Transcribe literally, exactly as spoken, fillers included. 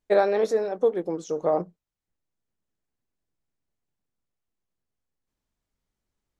Ja, dann nehme ich den Publikumsjoker.